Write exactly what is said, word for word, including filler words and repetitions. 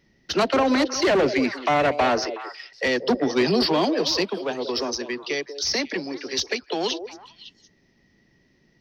Naturalmente, se ela vir para a base é, do governo João, eu sei que o governador João Azevedo, que é sempre muito respeitoso,